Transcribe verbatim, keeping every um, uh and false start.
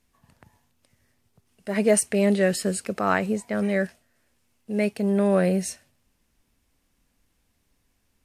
But I guess Banjo says goodbye. He's down there making noise.